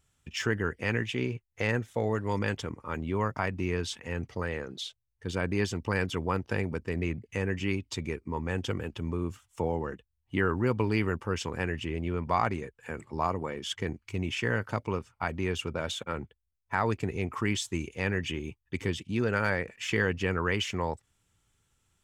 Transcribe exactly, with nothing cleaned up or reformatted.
to trigger energy and forward momentum on your ideas and plans. Because ideas and plans are one thing, but they need energy to get momentum and to move forward. You're a real believer in personal energy and you embody it in a lot of ways. Can can you share a couple of ideas with us on how we can increase the energy? Because you and I share a generational